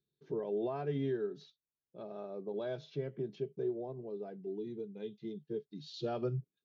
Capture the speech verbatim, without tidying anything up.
for a lot of years. Uh, the last championship they won was, I believe, in nineteen fifty-seven.